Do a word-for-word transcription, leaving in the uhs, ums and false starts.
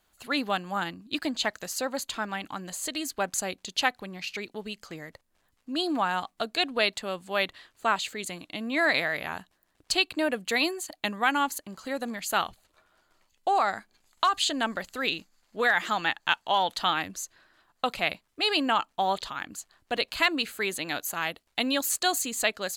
three one one, you can check the service timeline on the city's website to check when your street will be cleared. Meanwhile, a good way to avoid flash freezing in your area, take note of drains and runoffs and clear them yourself. Or, option number three, wear a helmet at all times. Okay, maybe not all times, but it can be freezing outside, and you'll still see cyclists